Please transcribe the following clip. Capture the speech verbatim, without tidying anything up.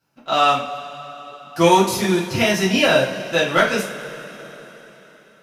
Um, go to Tanzania, then recon